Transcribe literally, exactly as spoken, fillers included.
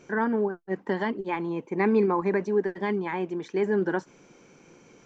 وتغني، يعني تنمي الموهبة دي وتغني عادي، مش لازم دراسة